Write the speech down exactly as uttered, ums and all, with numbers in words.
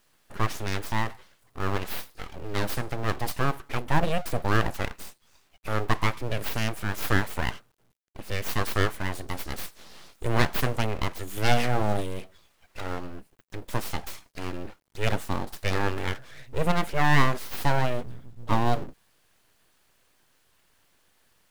question answer, or would know something about this stuff, I got the answer a lot of times. Um, but that can be the same for software. If you sell software as a business, you want something that's visually um, implicit and beautiful to be on there. Even if you're selling all